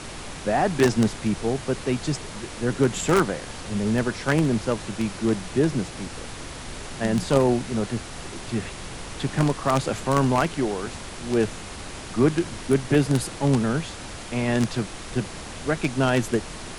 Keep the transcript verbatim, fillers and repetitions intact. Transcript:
bad business people, but they just, they're good surveyors, and they never train themselves to be good business people. And so, you know, to to to come across a firm like yours with good good business owners, and to to recognize that